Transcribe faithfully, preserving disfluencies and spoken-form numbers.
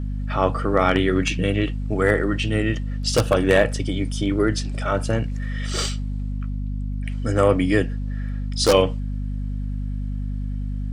how karate originated, where it originated, stuff like that, to get you keywords and content, and that would be good. So